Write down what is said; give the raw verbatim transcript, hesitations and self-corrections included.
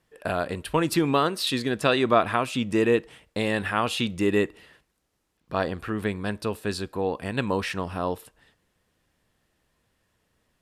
uh, in twenty-two months. She's going to tell you about how she did it and how she did it by improving mental, physical, and emotional health.